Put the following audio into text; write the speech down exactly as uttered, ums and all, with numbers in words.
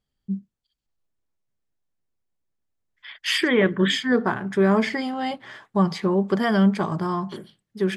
是也不是吧，主要是因为网球不太能找到。